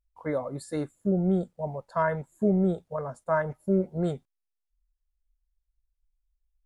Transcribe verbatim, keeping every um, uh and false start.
Creole. You say fool me one more time, fool me one last time, fool me.